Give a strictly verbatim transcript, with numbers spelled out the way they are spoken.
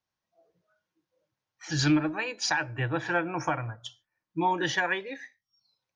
Tzemreḍ ad iyi-d-tesɛeddiḍ afrar n ufermaj, ma ulac aɣilif?